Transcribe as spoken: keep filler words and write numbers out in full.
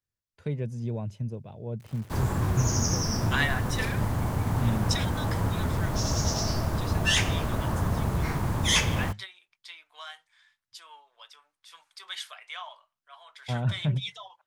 推着自己往前走吧，我挺。哎呀，其实，嗯，其实那肯定是，就现在你如果自己会完这一这一关，就我就就就被甩掉了，然后只是被逼到